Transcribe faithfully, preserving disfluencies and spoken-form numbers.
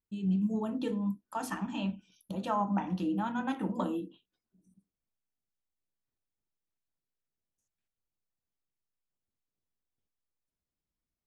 đi, đi mua bánh chưng có sẵn em, để cho bạn chị nó nó nó chuẩn bị.